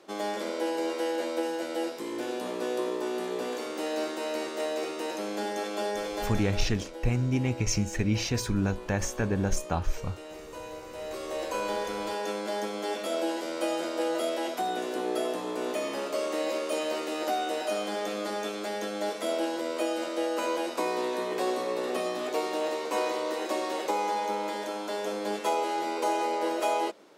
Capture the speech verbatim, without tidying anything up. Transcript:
Fuoriesce il tendine che si inserisce sulla testa della staffa.